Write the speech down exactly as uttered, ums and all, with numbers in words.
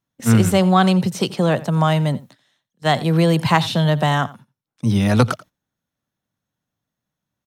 Mm. Is there one in particular at the moment that you're really passionate about? Yeah, look,